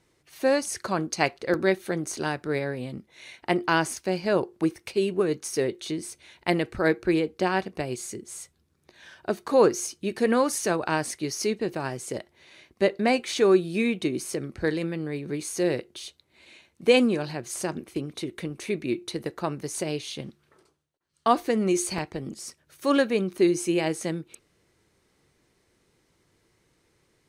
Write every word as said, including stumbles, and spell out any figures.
First, contact a reference librarian and ask for help with keyword searches and appropriate databases. Of course, you can also ask your supervisor, but make sure you do some preliminary research. Then you'll have something to contribute to the conversation. Often this happens. Full of enthusiasm,